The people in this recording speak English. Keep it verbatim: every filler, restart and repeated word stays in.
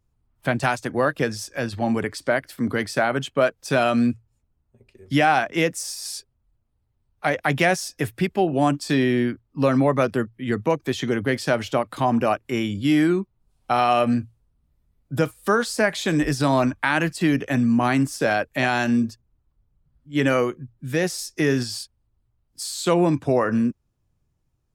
fantastic work, as as one would expect from Greg Savage. But um, Thank you. yeah, it's, I, I guess if people want to learn more about their, your book, they should go to greg savage dot com dot a u. Um, the first section is on attitude and mindset. And, you know, this is so important.